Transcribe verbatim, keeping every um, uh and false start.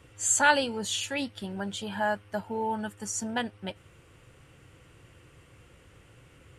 Sally was shrieking when she heard the horn of the cement mixer.